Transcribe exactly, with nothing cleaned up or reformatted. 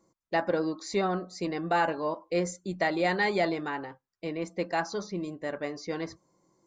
La producción, sin embargo, es italiana y alemana, en este caso sin intervención española.